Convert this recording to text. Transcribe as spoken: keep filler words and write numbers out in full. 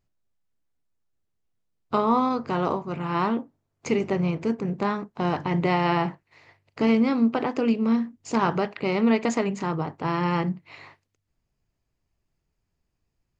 Oh, kalau overall ceritanya itu tentang eh, ada kayaknya empat atau lima sahabat, kayaknya mereka saling sahabatan.